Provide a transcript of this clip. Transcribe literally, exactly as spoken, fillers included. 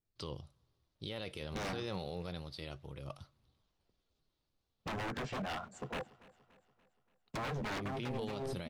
と嫌だけども、それでも大金持ち選ぶ俺は。難しいな、そこ。貧乏は辛